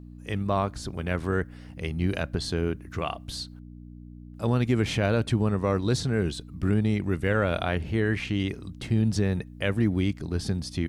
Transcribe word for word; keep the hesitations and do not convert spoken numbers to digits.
inbox whenever a new episode drops. I want to give a shout out to one of our listeners, Bruni Rivera. I hear she tunes in every week, listens to